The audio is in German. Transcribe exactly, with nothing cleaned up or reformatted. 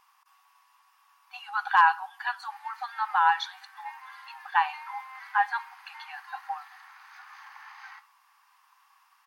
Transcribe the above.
Die Übertragung kann sowohl von Normalschriftnoten in Braillenoten als auch umgekehrt erfolgen.